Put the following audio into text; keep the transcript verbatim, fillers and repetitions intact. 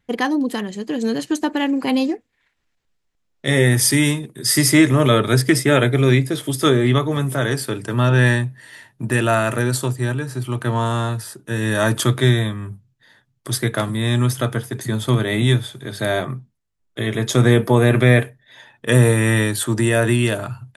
acercado mucho a nosotros. ¿No te has puesto a parar nunca en ello? Eh, sí, sí, sí, no, la verdad es que sí, ahora que lo dices, justo iba a comentar eso, el tema de, de las redes sociales es lo que más eh, ha hecho que, pues que cambie nuestra percepción sobre ellos. O sea, el hecho de poder ver eh, su día a día